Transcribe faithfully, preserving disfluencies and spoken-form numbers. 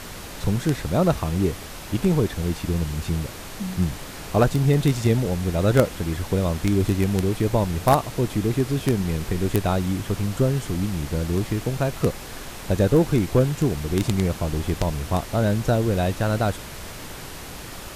从事什么样的行业，一定会成为其中的明星的。嗯，好了，今天这期节目我们就聊到这儿。这里是互联网第一留学节目《留学爆米花》，获取留学资讯、免费留学答疑、收听专属于你的留学公开课，大家都可以关注我们的微信订阅号“留学爆米花”。当然，在未来加拿大